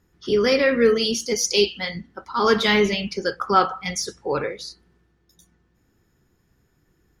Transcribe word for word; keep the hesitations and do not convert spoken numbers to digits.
He later released a statement apologising to the club and supporters.